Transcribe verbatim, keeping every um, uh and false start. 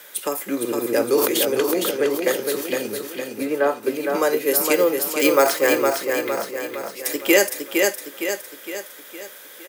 ein paar Flügel ermöglichen, mit Geschwindigkeiten zu fliegen, die die nach Belieben manifestieren und dematerialisieren. Trickert, trickert, trickert, trickert.